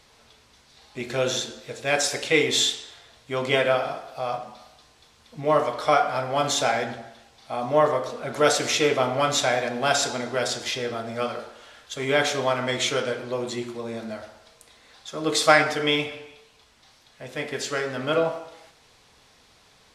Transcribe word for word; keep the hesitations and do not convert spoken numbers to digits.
because if that's the case, you'll get a, a more of a cut on one side, uh, more of an aggressive shave on one side and less of an aggressive shave on the other. So you actually want to make sure that it loads equally in there. So it looks fine to me. I think it's right in the middle.